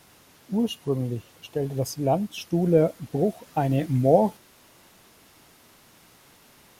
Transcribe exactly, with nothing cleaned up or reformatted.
Ursprünglich stellte das Landstuhler Bruch eine Moor-